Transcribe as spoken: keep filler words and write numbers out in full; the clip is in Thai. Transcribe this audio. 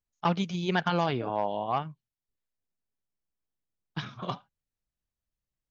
เอาดีๆมันอร่อยหรอ